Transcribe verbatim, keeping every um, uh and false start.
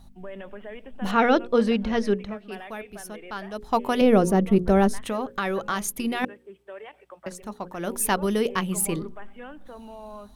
ভাৰত অযোধ্যা যুদ্ধ শেষ হোৱাৰ পিছত পাণ্ডৱসকলে ৰজা ধৃতৰাষ্ট্ৰ আৰু আষ্টিনাৰ জ্যেষ্ঠসকলক চাবলৈ আহিছিল।